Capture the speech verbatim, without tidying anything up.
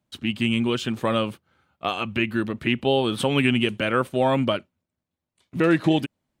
speaking English in front of uh, a big group of people. It's only going to get better for him, but very cool to